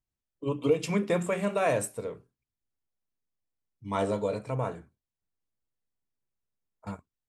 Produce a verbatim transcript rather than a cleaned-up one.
Eu, durante muito tempo foi renda extra, mas agora é trabalho. Ah.